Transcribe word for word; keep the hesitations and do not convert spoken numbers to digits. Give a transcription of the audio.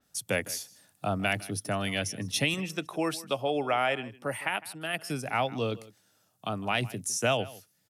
specs uh, Max was telling us and changed the course of the whole ride and perhaps Max's outlook on life itself